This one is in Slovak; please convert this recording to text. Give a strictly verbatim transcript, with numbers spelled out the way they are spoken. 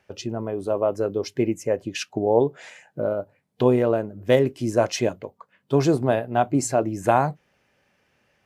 Začíname ju zavádzať do štyridsať škôl. To je len veľký začiatok. To, že sme napísali zákon,